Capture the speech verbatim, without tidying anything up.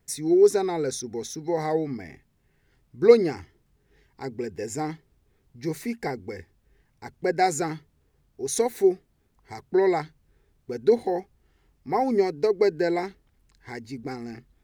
siwo wozãna le subɔsubɔhawo me. Blonya, agbledezã, dzofikagbe, akpedazã, osɔfo, hakplɔla, gbedoxɔ, mawunyɔdɔgbedela, hadzigbalẽ,